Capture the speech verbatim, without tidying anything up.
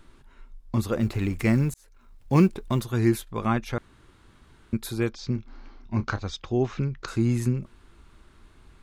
unsere Intelligenz und unsere Hilfsbereitschaft einzusetzen und Katastrophen, Krisen